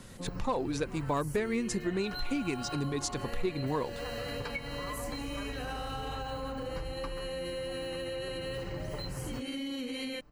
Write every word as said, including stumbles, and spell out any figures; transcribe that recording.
Suppose that the barbarians had remained pagans in the midst of a pagan world.